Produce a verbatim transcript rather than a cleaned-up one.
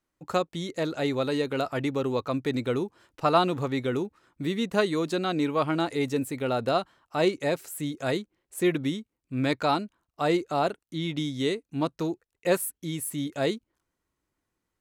ಪ್ರಮುಖ ಪಿಎಲ್ಐ ವಲಯಗಳ ಅಡಿ ಬರುವ ಕಂಪನಿಗಳು, ಫಲಾನುಭವಿಗಳು, ವಿವಿಧ ಯೋಜನಾ ನಿರ್ವಹಣಾ ಏಜೆನ್ಸಿಗಳಾದ ಐಎಫ್ಸಿಐ, ಸಿಡ್ಬಿ, ಮೆಕಾನ್, ಐಆರ್ಇಡಿಎ ಮತ್ತು ಎಸ್ಇಸಿಐ.